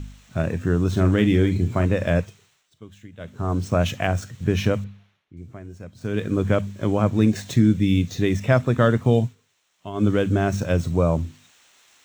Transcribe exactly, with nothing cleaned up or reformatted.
Uh, if you're listening on radio, you can find it at spokestreet.com slash askbishop. You can find this episode and look up, and we'll have links to the Today's Catholic article on the Red Mass as well.